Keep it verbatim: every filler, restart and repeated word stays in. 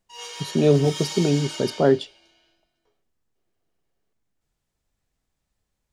Assumir as roupas também, faz parte.